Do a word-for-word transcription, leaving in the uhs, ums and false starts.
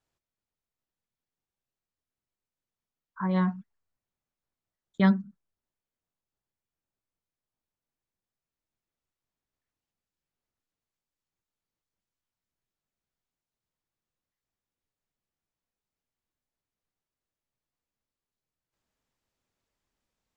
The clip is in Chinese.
好呀，行，